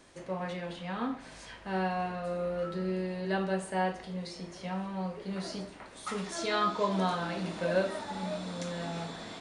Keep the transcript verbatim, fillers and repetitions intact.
diaspora géorgien, euh, de l'ambassade qui nous soutient, qui nous soutient comme euh, ils peuvent. Euh,